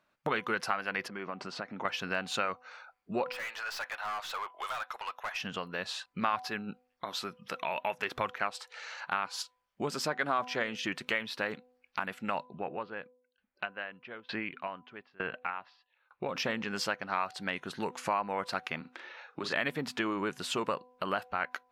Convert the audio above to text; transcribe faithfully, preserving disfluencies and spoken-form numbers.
Probably as good a time as any to move on to the second question then. So, what changed in the second half? So, we've had a couple of questions on this. Martin, obviously, of this podcast, asked, was the second half changed due to game state? And if not, what was it? And then Josie on Twitter asked, what changed in the second half to make us look far more attacking? Was it anything to do with the sub at left back,